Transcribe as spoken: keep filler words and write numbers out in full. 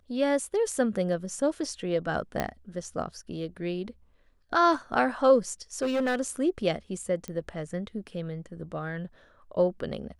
Yes, there's something of a sophistry about that, Veslovsky agreed. Ah, our host, so you're not asleep yet, he said to the peasant who came into the barn, opening